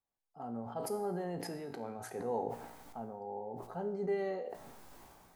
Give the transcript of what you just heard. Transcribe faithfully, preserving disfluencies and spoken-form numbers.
あの発音は全然通じると思いますけど、あの漢字で